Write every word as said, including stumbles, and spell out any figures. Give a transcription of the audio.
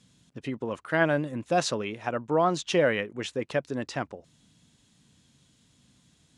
The people of Cranon in Thessaly had a bronze chariot which they kept in a temple.